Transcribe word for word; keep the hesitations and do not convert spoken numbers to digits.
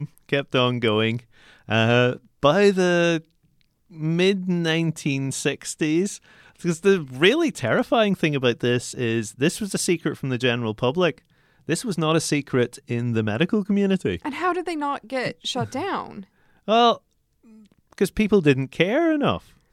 kept on going. Uh, by the mid nineteen sixties, because the really terrifying thing about this is this was a secret from the general public. This was not a secret in the medical community. And how did they not get shut down? Well, because people didn't care enough.